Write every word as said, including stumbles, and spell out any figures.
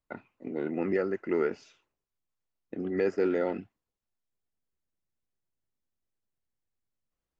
en el Mundial de Clubes en vez de León.